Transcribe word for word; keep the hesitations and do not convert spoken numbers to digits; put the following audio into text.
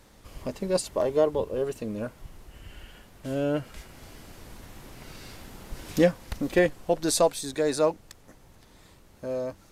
I think that's I got about everything there. Uh, yeah, okay, hope this helps you guys out. Uh,